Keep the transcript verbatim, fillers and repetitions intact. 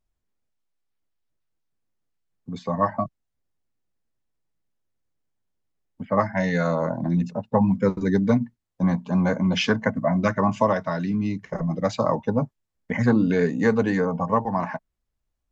بصراحة بصراحة هي يعني في أفكار ممتازة جدا. إن إن إن الشركة تبقى عندها كمان فرع تعليمي كمدرسة أو كده، بحيث اللي يقدر يدربهم على حاجة